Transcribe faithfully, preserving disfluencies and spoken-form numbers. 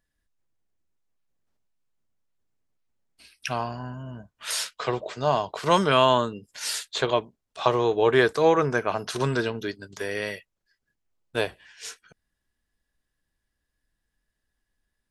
아, 그렇구나. 그러면 제가 바로 머리에 떠오른 데가 한 두 군데 정도 있는데, 네.